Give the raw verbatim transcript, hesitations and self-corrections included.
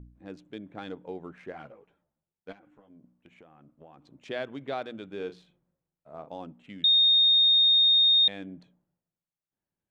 has been kind of overshadowed. That from Deshaun Watson. Chad, we got into this uh, on Tuesday, and